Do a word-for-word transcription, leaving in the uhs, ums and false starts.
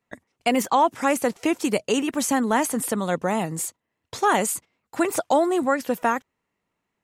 and is all priced at fifty to eighty percent less than similar brands. Plus, Quince only works with factories